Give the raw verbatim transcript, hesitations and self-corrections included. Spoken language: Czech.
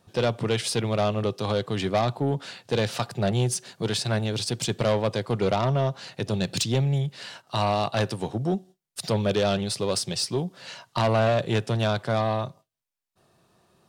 teda půjdeš v sedm ráno do toho jako živáku, který je fakt na nic, budeš se na ně prostě připravovat jako do rána, je to nepříjemný a, a je to o hubu v tom mediálním slova smyslu, ale je to nějaká